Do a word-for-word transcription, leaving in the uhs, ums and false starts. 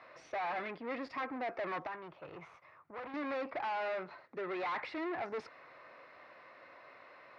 So, I mean, you were just talking about the Multani case. What do you make of the reaction of this